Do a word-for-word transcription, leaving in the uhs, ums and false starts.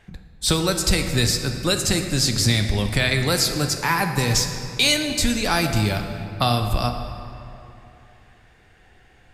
So let's take this, let's take this example, okay? Let's, let's add this into the idea of, uh,